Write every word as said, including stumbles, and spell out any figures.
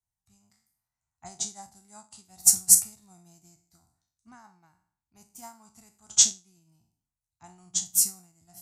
Ping. Hai girato gli occhi verso lo schermo e mi hai detto: mamma, mettiamo i tre porcellini. Annunciazione